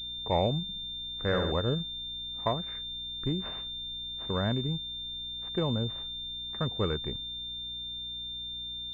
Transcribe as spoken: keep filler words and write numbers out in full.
calm, fair weather, hush, peace, serenity, stillness, tranquility.